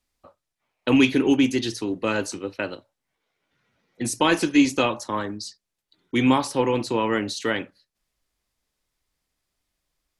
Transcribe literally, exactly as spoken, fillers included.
and we can all be digital birds of a feather. In spite of these dark times, we must hold on to our own strength.